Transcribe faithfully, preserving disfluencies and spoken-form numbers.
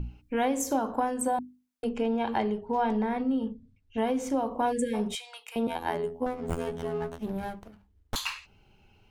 Rais wa kwanza nchini Kenya alikuwa nani? Rais wa kwanza nchini Kenya alikuwa Mzee Jomo Kenyatta.